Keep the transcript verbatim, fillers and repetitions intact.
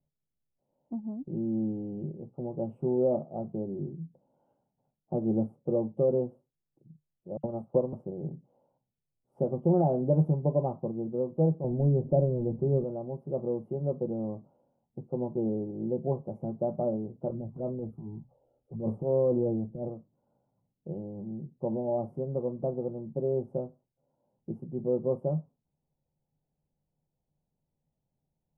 Ujú. y es como que ayuda a que, el- a que los productores de alguna forma se, se acostumbran a venderse un poco más, porque el productor es como muy de estar en el estudio con la música produciendo, pero es como que le cuesta esa etapa de estar mostrando su, su portfolio y estar eh, como haciendo contacto con empresas, ese tipo de cosas.